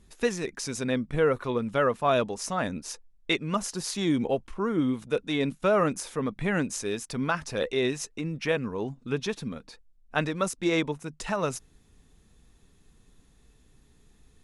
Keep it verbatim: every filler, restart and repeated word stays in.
Physics is an empirical and verifiable science. It must assume or prove that the inference from appearances to matter is, in general, legitimate, and it must be able to tell us